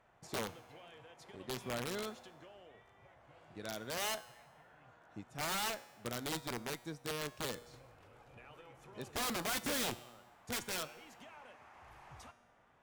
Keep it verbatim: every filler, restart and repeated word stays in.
So, take this right here. Get out of that. He tied, but I need you to make this damn catch. It's coming right to you. Touchdown.